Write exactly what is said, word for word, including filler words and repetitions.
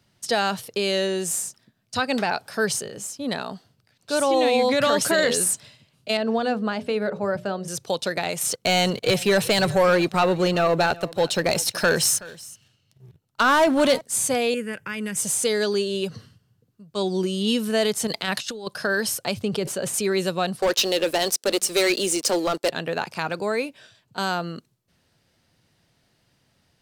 stuff is talking about curses, you know, good old, you know, your good curses. old curse. And one of my favorite horror films is Poltergeist. And if you're a fan of horror, you probably know about the Poltergeist curse. I wouldn't say that I necessarily believe that it's an actual curse. I think it's a series of unfortunate events, but it's very easy to lump it under that category. Um,